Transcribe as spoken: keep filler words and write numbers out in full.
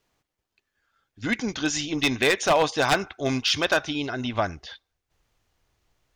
Wütend riss ich ihm den Wälzer aus der Hand und schmetterte ihn an die Wand.